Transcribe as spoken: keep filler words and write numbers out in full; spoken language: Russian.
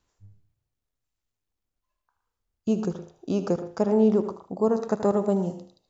игорь игорь корнелюк город которого нет